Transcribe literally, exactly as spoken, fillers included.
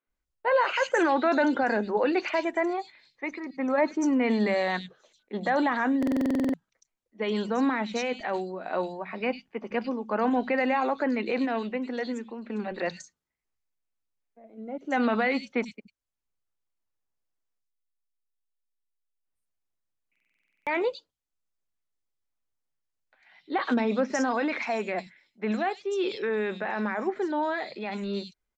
لا لا، حاسه الموضوع ده انقرض. واقول لك حاجه تانية، فكره دلوقتي ان ال- الدوله عامله زي نظام معاشات او او حاجات في تكافل وكرامه وكده، ليها علاقه ان الابن او البنت لازم يكون في المدرسه. الناس لما بدات تت... يعني لا، ما هي بص انا هقول لك حاجه. دلوقتي آه، بقى معروف ان هو يعني